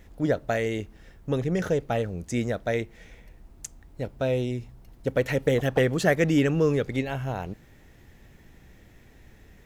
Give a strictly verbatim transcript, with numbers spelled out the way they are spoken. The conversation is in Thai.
กูอยากไปเมืองที่ไม่เคยไปของจีนอยากไปอยากไปอยากไปไทเปไทเปผู้ชายก็ดีนะมึงอยากไปกินอาหาร